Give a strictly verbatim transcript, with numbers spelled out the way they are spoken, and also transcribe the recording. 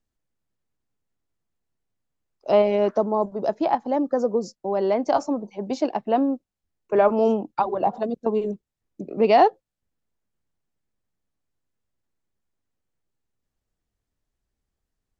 آه طب ما بيبقى فيه افلام كذا جزء، ولا انت اصلا ما بتحبيش الافلام في العموم او الافلام الطويله؟ بجد؟